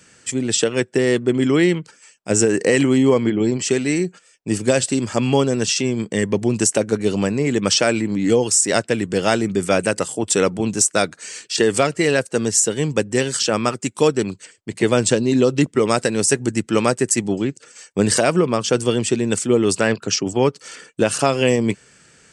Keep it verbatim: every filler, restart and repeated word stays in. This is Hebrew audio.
בשביל לשרת במילואים, אז אלו יהיו המילואים שלי. נפגשתי עם המון אנשים בבונדסטאג הגרמני, למשל עם יו"ר סיעת הליברלים בוועדת החוץ של הבונדסטאג, שהעברתי אליו את המסרים בדרך שאמרתי קודם, מכיוון שאני לא דיפלומט, אני עוסק בדיפלומטיה ציבורית, ואני חייב לומר שהדברים שלי נפלו על אוזניים קשובות, לאחר